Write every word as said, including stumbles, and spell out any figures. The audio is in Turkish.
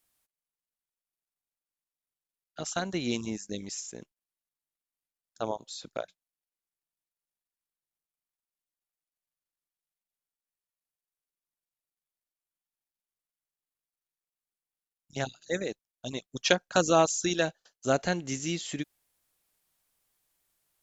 Ha, sen de yeni izlemişsin. Tamam, süper. Ya evet, hani uçak kazasıyla zaten diziyi sürük